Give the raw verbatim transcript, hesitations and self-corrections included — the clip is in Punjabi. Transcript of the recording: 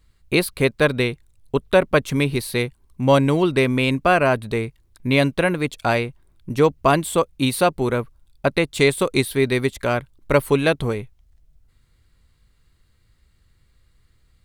ਇਸ ਖੇਤਰ ਦੇ ਉੱਤਰ ਪੱਛਮੀ ਹਿੱਸੇ ਮੋਨੂਲ ਦੇ ਮੋਨਪਾ ਰਾਜ ਦੇ ਨਿਯੰਤਰਣ ਵਿੱਚ ਆਏ, ਜੋ ਪੰਜ ਸੌ ਈਸਾ ਪੂਰਵ ਅਤੇ ਛੇ ਸੌ ਈਸਵੀ ਦੇ ਵਿਚਕਾਰ ਪ੍ਰਫੁੱਲਤ ਹੋਏ।